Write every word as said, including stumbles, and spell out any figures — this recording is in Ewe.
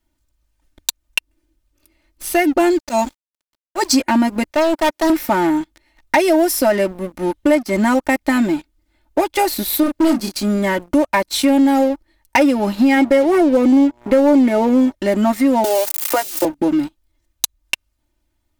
Segbãtɔ, wodzi amegbetɔwo katã faa, eye wosɔ le bubu kple dzenawo katã me. Wotsɔ susu kple dzitsinya ɖo atsyɔ̃ na wo, eye wòhiã be woawɔ nu ɖe wo nɔewo ŋu le nɔviwɔwɔ ƒe gbɔgbɔ me.